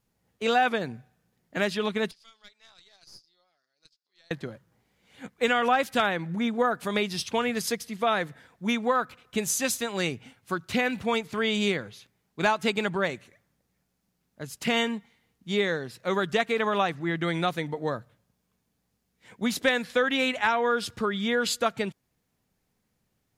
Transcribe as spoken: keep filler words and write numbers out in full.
eleven. And as you're looking at your phone right now, yes, you are. Let's add to it. In our lifetime, we work from ages twenty to sixty-five. We work consistently for ten point three years without taking a break. That's ten years. Over a decade of our life, we are doing nothing but work. We spend thirty-eight hours per year stuck in